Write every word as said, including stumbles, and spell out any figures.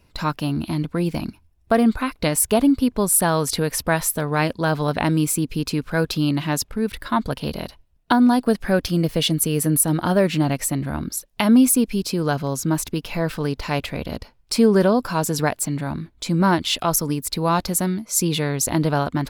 talking, and breathing. But in practice, getting people's cells to express the right level of M E C P two protein has proved complicated. Unlike with protein deficiencies and some other genetic syndromes, M E C P two levels must be carefully titrated. Too little causes Rett syndrome. Too much also leads to autism, seizures, and developmental